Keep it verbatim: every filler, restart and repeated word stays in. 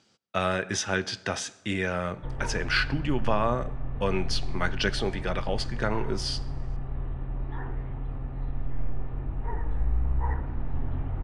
äh, ist halt, dass er, als er im Studio war und Michael Jackson irgendwie gerade rausgegangen ist,